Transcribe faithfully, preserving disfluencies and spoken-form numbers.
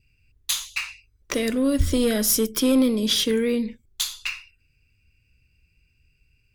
Theluthi ya sitini ni ishirini.